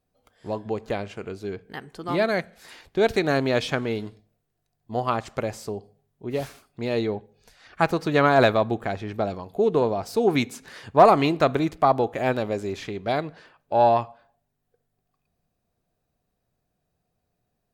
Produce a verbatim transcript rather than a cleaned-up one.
Vakbottyán söröző. Nem tudom. Ilyenek. Történelmi esemény, Mohács Presszó, ugye? Milyen jó. Hát ott ugye már eleve a bukás is bele van kódolva, a szóvic, valamint a brit pubok elnevezésében a